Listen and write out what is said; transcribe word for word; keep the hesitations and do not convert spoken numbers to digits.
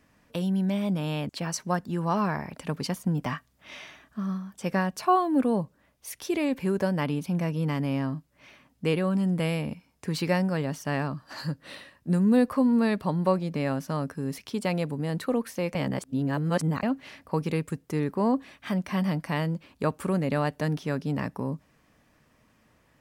에이미 맨의 Just What You Are 들어보셨습니다. 어, 제가 처음으로 스키를 배우던 날이 생각이 나네요. 내려오는데 두 시간 걸렸어요. 눈물 콧물 범벅이 되어서 그 스키장에 보면 초록색 하나 잉암머나요? 거기를 붙들고 한 칸 한 칸 옆으로 내려왔던 기억이 나고